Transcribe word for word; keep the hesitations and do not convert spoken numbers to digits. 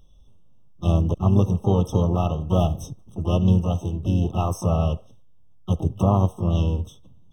And I'm looking forward to a lot of that. So that means I can be outside at the golf range